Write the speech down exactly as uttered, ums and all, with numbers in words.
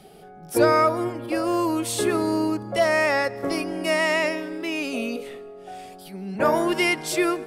Don't you shoot that thing at me. You know that you